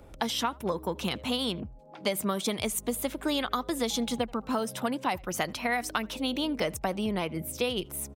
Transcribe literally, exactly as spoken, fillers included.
a Shop Local campaign. This motion is specifically in opposition to the proposed twenty-five percent tariffs on Canadian goods by the United States.